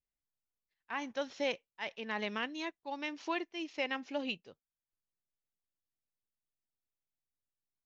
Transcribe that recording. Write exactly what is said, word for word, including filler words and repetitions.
Ah, entonces a- en Alemania comen fuerte y cenan flojito.